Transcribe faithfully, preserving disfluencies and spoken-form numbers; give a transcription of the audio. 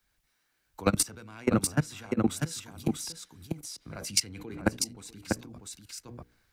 Kolem sebe má jenom stez, žádnou stezku, nic. Vrací se několik metrů po svých stopách.